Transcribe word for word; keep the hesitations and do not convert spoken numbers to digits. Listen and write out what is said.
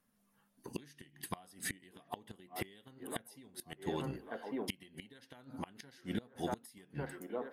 Berüchtigt war sie für ihre autoritären Erziehungsmethoden, die den Widerstand mancher Schüler provozierten.